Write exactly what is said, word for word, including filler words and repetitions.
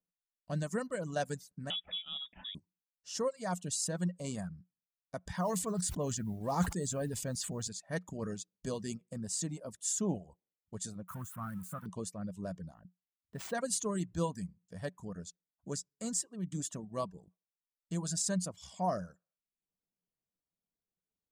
On November eleventh, shortly after seven a.m., a powerful explosion rocked the Israeli Defense Forces headquarters building in the city of Tzur, which is on the coastline, the southern coastline of Lebanon. The seven-story building, the headquarters, was instantly reduced to rubble. It was a sense of horror